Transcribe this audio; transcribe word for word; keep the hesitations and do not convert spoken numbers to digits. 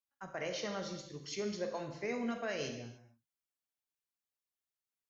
apareixen les instruccions de com fer una paella.